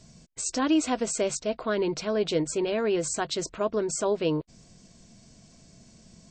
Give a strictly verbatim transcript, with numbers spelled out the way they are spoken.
Studies have assessed equine intelligence in areas such as problem solving,